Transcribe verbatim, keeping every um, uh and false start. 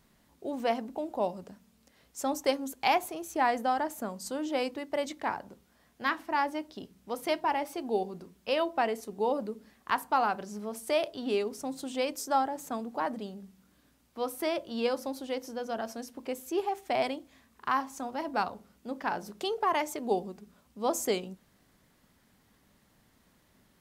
o verbo concorda. São os termos essenciais da oração, sujeito e predicado. Na frase aqui, você parece gordo, eu pareço gordo, as palavras você e eu são sujeitos da oração do quadrinho. Você e eu são sujeitos das orações porque se referem à ação verbal. No caso, quem parece gordo? Você.